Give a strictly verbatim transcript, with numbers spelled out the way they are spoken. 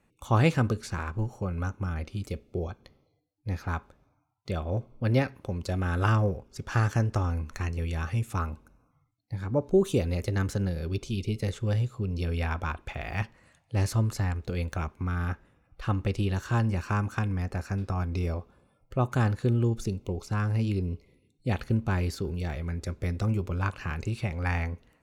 ขอให้คำปรึกษาผู้คนมากมายที่เจ็บปวดนะครับเดี๋ยววันนี้ผมจะมาเล่าสิบห้าขั้นตอนการเยียวยาให้ฟังนะครับว่าผู้เขียนเนี่ยจะนำเสนอวิธีที่จะช่วยให้คุณเยียวยาบาดแผลและซ่อมแซมตัวเองกลับมาทำไปทีละขั้นอย่าข้ามขั้นแม้แต่ขั้นตอนเดียวเพราะการขึ้นรูปสิ่งปลูกสร้างให้ยืนหยัดขึ้นไปสูงใหญ่มันจำเป็นต้องอยู่บนรากฐานที่แข็งแรง